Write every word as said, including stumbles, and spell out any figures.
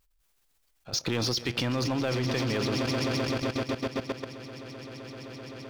As crianças pequenas não devem ter medo.